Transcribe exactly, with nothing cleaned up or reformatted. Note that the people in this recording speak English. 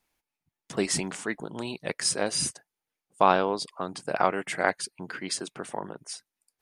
Placing frequently accessed files onto the outer tracks increases performance.